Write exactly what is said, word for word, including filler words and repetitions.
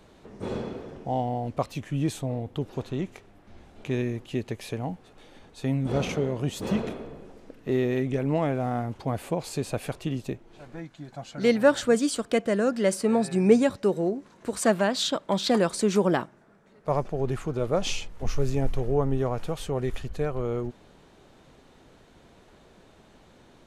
en particulier son taux protéique qui est, qui est excellent. C'est une vache rustique et également elle a un point fort, c'est sa fertilité. L'éleveur choisit sur catalogue la semence du meilleur taureau pour sa vache en chaleur ce jour-là. Par rapport aux défauts de la vache, on choisit un taureau améliorateur sur les critères euh,